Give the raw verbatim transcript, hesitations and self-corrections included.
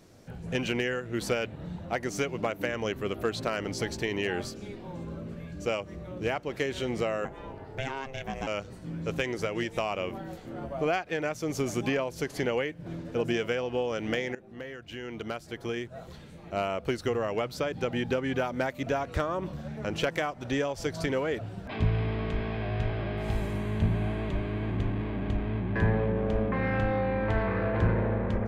engineer who said, I can sit with my family for the first time in sixteen years. So the applications are beyond even the, the things that we thought of. So that, in essence, is the D L sixteen oh eight. It'll be available in May, May or June domestically. Uh, please go to our website, w w w dot mackie dot com, and check out the D L sixteen oh eight.